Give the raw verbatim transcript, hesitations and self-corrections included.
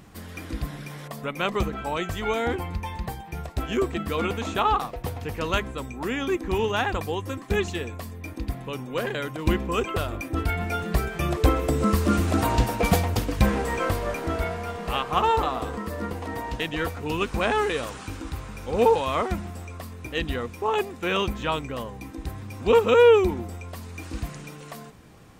Remember the coins you earned? You can go to the shop to collect some really cool animals and fishes. But where do we put them? Aha! In your cool aquarium. Or in your fun-filled jungle. Woohoo!